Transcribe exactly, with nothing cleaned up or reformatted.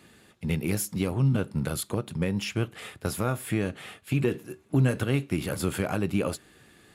in den ersten Jahrhunderten, dass Gott Mensch wird, das war für viele unerträglich, also für alle, die aus